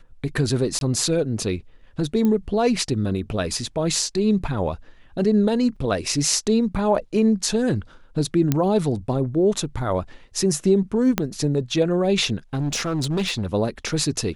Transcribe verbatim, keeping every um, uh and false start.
because of its uncertainty, has been replaced in many places by steam power, and in many places steam power in turn has been rivaled by water power since the improvements in the generation and transmission of electricity.